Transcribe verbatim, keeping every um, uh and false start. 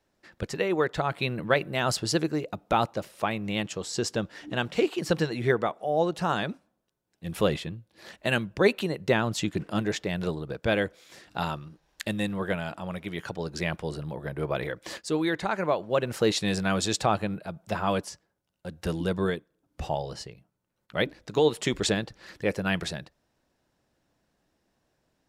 But today we're talking right now specifically about the financial system. And I'm taking something that you hear about all the time, inflation, and I'm breaking it down so you can understand it a little bit better. Um, and then we're going to, I want to give you a couple examples and what we're going to do about it here. So we were talking about what inflation is, and I was just talking about how it's a deliberate policy, right? The goal is two percent. They got to nine percent.